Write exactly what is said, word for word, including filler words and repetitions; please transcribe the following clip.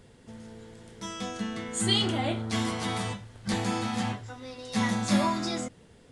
Sing, Kate.